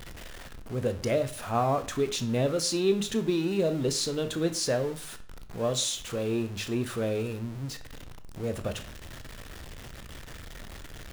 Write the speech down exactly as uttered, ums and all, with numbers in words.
with a deaf heart which never seemed to be a listener to itself, was strangely framed, with but